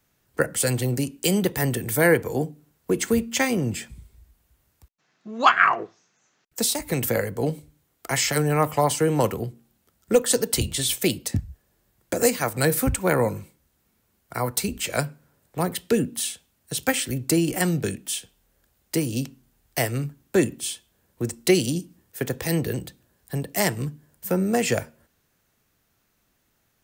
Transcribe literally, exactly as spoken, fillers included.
representing the independent variable which we'd change. Wow! The second variable, as shown in our classroom model, looks at the teacher's feet, but they have no footwear on. Our teacher likes boots, especially D M boots. D M boots, with D for dependent and M for measure.